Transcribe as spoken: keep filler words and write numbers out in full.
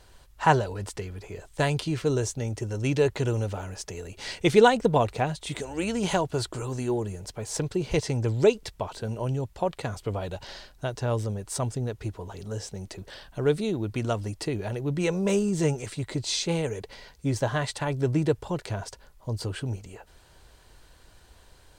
Hello, it's David here. Thank you for listening to the Leader Coronavirus Daily. If you like the podcast, you can really help us grow the audience by simply hitting the rate button on your podcast provider. That tells them it's something that people like listening to. A review would be lovely too, and it would be amazing if you could share it. Use the hashtag The Leader Podcast on social media.